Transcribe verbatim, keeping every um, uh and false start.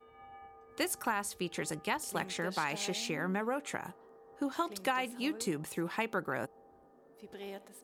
This class features a guest lecture by Shishir Mehrotra, who helped guide YouTube through hypergrowth.